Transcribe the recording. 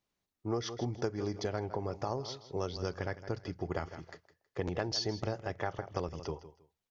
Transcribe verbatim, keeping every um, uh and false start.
No es comptabilitzaran com a tals les de caràcter tipogràfic, que aniran sempre a càrrec de l'editor.